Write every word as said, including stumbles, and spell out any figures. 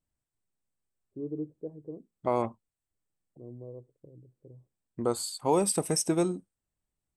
في بدر افتتاحي كمان؟ اه. أنا أول مرة أعرف الحوار ده بصراحة. بس هو يا اسطى فيستيفال